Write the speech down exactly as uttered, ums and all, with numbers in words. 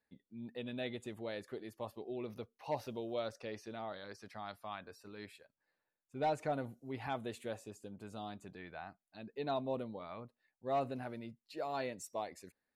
in a negative way as quickly as possible all of the possible worst case scenarios to try and find a solution. So that's kind of, we have this stress system designed to do that. And in our modern world, rather than having these giant spikes of